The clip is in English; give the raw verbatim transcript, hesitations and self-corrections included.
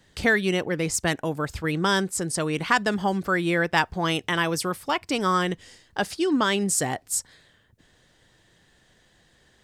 care unit where they spent over three months. And so we had had them home for a year at that point. And I was reflecting on a few mindsets.